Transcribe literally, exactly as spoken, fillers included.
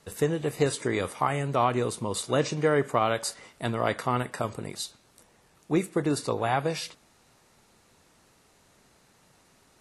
definitive history of high-end audio's most legendary products and their iconic companies. We've produced a lavish